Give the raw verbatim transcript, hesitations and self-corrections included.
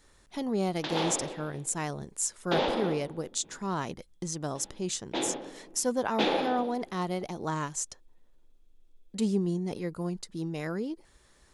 Henrietta gazed at her in silence for a period which tried Isabel's patience, so that our heroine added at last, "Do you mean that you're going to be married?"